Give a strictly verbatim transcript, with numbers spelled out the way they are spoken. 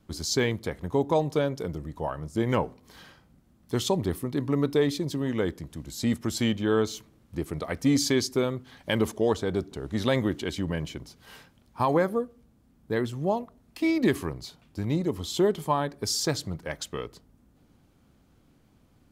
with the same technical content and the requirements they know. There's some different implementations relating to the sieve procedures, different I T system, and of course the Turkish language, as you mentioned. However, there is one key difference: the need of a certified assessment expert.